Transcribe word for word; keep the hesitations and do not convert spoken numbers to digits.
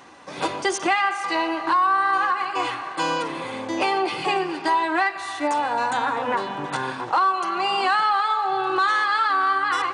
Just cast an eye in his direction. Oh, me, oh.